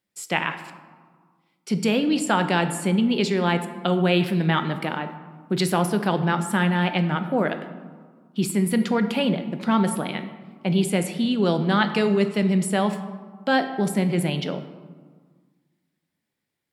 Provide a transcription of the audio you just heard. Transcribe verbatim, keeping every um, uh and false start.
Staff. Today we saw God sending the Israelites away from the mountain of God, which is also called Mount Sinai and Mount Horeb. He sends them toward Canaan, the promised land, and he says he will not go with them himself, but will send his angel.